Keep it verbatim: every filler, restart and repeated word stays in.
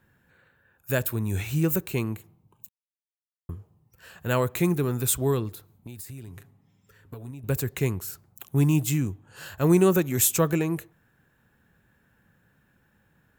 that when you heal the king, and our kingdom in this world needs healing, but we need better kings. We need you. And we know that you're struggling